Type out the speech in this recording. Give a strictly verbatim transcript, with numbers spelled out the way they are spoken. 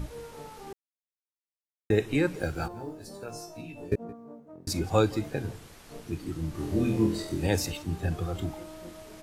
Der Erderwärmung ist fast die Welt, die Sie heute kennen, mit ihren beruhigend gemäßigten Temperaturen.